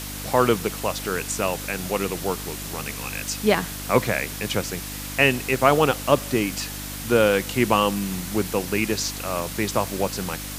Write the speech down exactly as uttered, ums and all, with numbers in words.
part of the cluster itself, and what are the workloads running on it? Yeah. Okay, interesting. And if I want to update the K-bomb with the latest uh, based off of what's in my